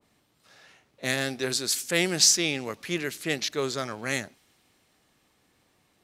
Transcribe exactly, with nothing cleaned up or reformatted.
And there's this famous scene where Peter Finch goes on a rant.